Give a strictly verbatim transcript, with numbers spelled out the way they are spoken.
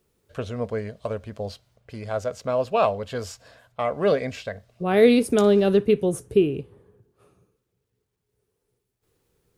Presumably other people's pee has that smell as well, which is uh, really interesting. Why are you smelling other people's pee?